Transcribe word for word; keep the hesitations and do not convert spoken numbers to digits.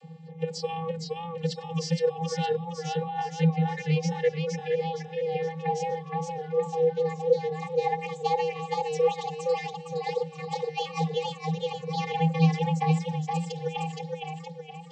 It's uh, it's uh, it's called the Secret Ride. I think people are gonna be excited, be excited, be excited.